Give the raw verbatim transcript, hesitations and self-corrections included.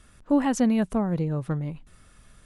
Who has any authority over me?